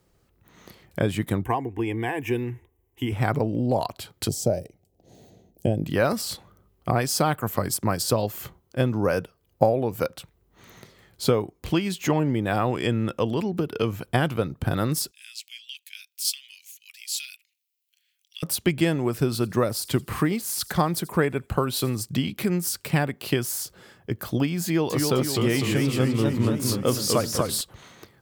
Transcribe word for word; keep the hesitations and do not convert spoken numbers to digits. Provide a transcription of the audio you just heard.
As you can probably imagine, he had a lot to say. And yes, I sacrificed myself and read all of it. So please join me now in a little bit of Advent penance as we look at some of what he said. Let's begin with his address to priests, consecrated persons, deacons, catechists, ecclesial associations, and movements of Cyprus.